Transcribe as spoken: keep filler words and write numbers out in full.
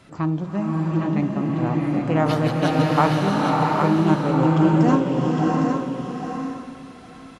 Cándote y no te he encontrado. Esperaba verte en el patio con una pelotita.